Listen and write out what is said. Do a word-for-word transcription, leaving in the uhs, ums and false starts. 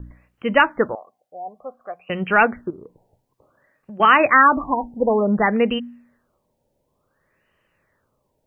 deductibles, and prescription drug fees. Why add hospital indemnity?